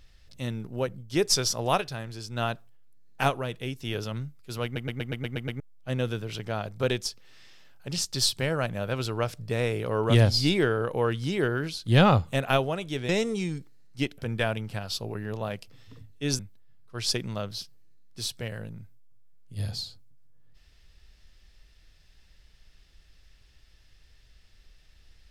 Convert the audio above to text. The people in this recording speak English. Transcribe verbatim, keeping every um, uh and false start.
And what gets us a lot of times is not outright atheism, because like I know that there's a God, but it's I just despair right now. That was a rough day or a rough yes. year or years. Yeah. And I want to give it. Then you get up in Doubting Castle where you're like, is of course Satan loves despair and yes.